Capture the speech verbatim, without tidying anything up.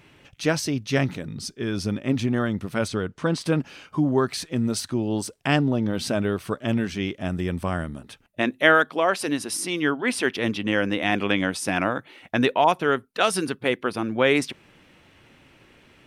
Jesse Jenkins is an engineering professor at Princeton who works in the school's Andlinger Center for Energy and the Environment. And Eric Larson is a senior research engineer in the Andlinger Center and the author of dozens of papers on ways to